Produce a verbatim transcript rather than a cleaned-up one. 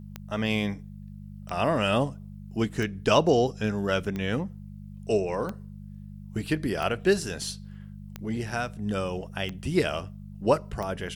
I mean, I don't know. We could double in revenue, or we could be out of business. We have no idea what projects